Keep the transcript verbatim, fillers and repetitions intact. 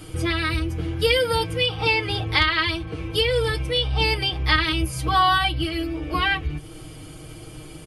Times you looked me in the eye, you looked me in the eye and swore you